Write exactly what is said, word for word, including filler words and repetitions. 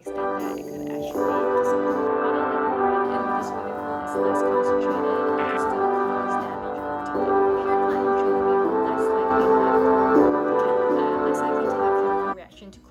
extent that it could actually just auto deploy, and this way it's less concentrated and it still cause damage over time. Pure climate control will be less likely to have uh, less likely to have chemical reaction to